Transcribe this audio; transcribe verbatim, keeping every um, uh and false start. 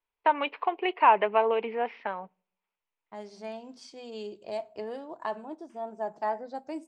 Tá muito complicada a valorização. A gente, eh, eu há muitos anos atrás eu já pensei